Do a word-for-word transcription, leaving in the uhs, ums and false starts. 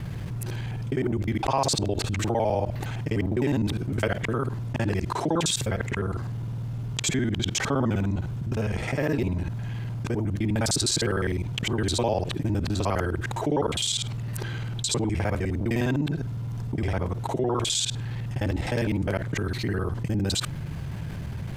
it would be possible to draw a wind vector and a course vector to determine the heading that would be necessary to result in the desired course. So we have a wind, we have a course, and heading vector here in this